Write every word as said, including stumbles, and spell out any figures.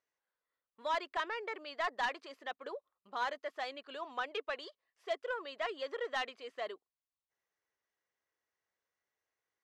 వారి కమాండర్ మీద దాడి చేసినప్పుడు భారత సైనికులు మండిపడి శత్రువు మీద ఎదురుదాడి చేశారు.